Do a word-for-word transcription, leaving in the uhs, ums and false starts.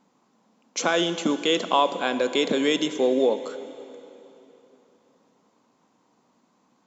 Trying to get up and get ready for work.